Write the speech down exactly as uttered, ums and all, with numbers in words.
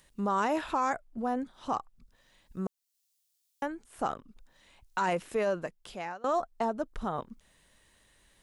My heart went hop, my hand thump. I filled the kettle at the pump.